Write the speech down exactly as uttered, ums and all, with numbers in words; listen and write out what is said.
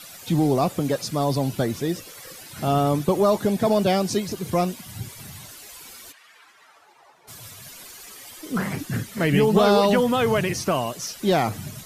you all up and get smiles on faces. Um, but welcome, come on down, seats at the front. Maybe. You'll know, well, you'll know when it starts. Yeah.